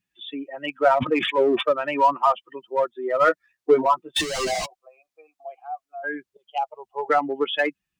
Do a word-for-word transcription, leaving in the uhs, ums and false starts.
to see any gravity flow from any one hospital towards the other. We want to see a level playing field. We have now the capital programme oversight